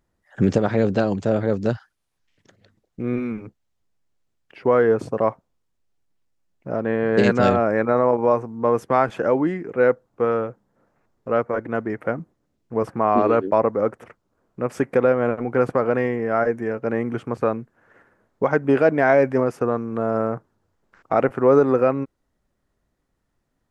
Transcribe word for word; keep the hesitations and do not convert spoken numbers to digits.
متابع حاجة في ده أو متابع حاجة في ده؟ امم شويه الصراحه. يعني إيه طيب؟ هنا يعني انا ما بس- ما بسمعش قوي راب. آه، راب اجنبي فاهم. بسمع راب مم. عربي اكتر. نفس الكلام يعني ممكن اسمع اغاني عادي، اغاني انجليش مثلا. واحد بيغني عادي مثلا. آه، عارف الواد اللي غنى